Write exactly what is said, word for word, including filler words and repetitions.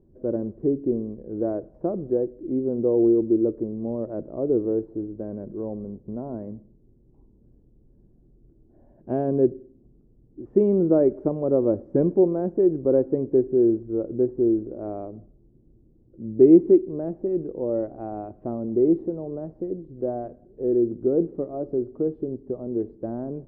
that I'm taking that subject, even though we'll be looking more at other verses than at Romans nine. And it seems like somewhat of a simple message, but I think this is uh, this is a basic message or a foundational message that it is good for us as Christians to understand